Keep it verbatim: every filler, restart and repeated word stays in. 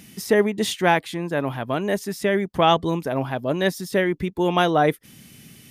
unnecessary distractions. I don't have unnecessary problems. I don't have unnecessary people in my life.